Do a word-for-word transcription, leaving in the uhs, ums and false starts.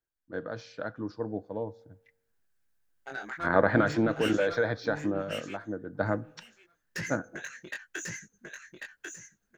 ما يبقاش اكل وشرب وخلاص يعني. انا ما احنا رايحين عشان ناكل شريحه شحم لحم بالذهب.